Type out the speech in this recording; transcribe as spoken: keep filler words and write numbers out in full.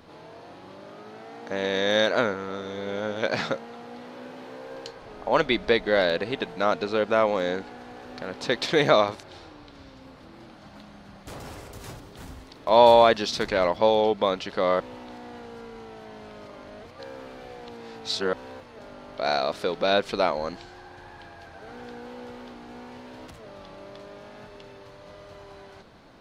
And uh, I want to beat Big Red. He did not deserve that win. Kind of ticked me off. Oh, I just took out a whole bunch of cars. Sir, wow, I feel bad for that one.